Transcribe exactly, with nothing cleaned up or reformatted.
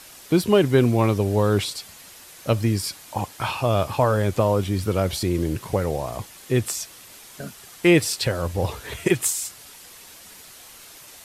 This might have been one of the worst of these uh, horror anthologies that I've seen in quite a while. It's, yeah. it's terrible. It's,